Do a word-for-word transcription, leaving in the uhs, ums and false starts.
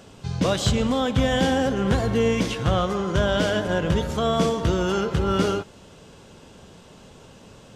Başıma gelmedik haller mi kaldı?